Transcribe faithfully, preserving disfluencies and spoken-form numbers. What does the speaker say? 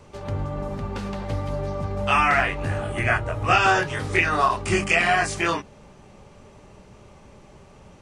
Alright now, you got the blood, you're feeling all kick-ass, feeling...